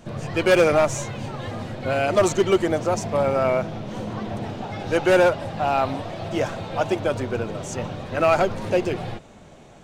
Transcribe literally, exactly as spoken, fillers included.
They're better than us. Uh, not as good looking as us, but uh, they're better. Um, yeah, I think they'll do better than us, yeah. And I hope they do.